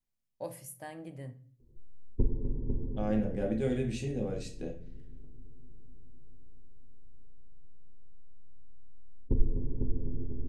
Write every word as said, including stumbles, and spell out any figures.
Ofisten gidin. Aynen. Ya bir de öyle bir şey de var işte.